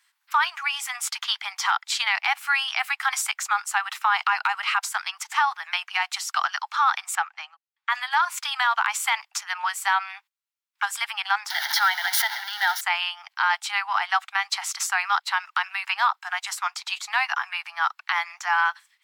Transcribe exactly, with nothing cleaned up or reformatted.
find reasons to keep in touch. You know, every every kind of six months I would find I, I would have something to tell them. Maybe I just got a little part in something. And the last email that I sent to them was, um, I was living in London at the time, and I sent them an email saying, uh, do you know what, I loved Manchester so much, I'm I'm moving up, and I just wanted you to know that I'm moving up. And uh,